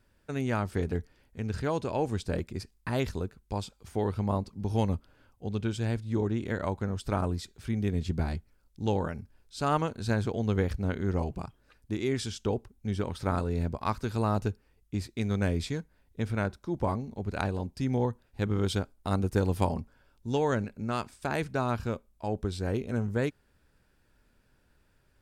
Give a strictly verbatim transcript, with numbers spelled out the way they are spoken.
En een jaar verder. En de grote oversteek is eigenlijk pas vorige maand begonnen. Ondertussen heeft Jordi er ook een Australisch vriendinnetje bij, Lauren. Samen zijn ze onderweg naar Europa. De eerste stop, nu ze Australië hebben achtergelaten, is Indonesië. En vanuit Kupang, op het eiland Timor, hebben we ze aan de telefoon. Lauren, na vijf dagen open zee en een week